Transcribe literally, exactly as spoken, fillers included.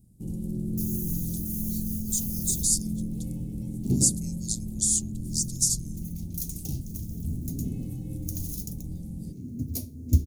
was also saddened. His fear was in pursuit of his destiny.